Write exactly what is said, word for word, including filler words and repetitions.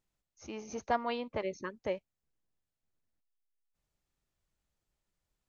Sí, sí está muy interesante.